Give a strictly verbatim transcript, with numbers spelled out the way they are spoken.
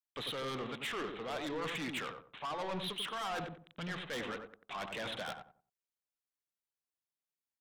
episode of The Truth About Your Future. Follow and subscribe on your favorite podcast app.